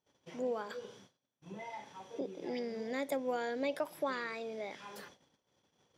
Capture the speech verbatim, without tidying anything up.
วัวอืมน่าจะวัวไม่ก็ควายนี่แหละ